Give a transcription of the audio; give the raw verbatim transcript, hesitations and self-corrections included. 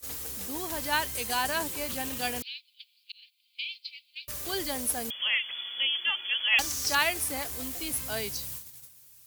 दो हजार ग्यारह के जनगणना कुल जनसंख्या चार सौ उनतीस अछि।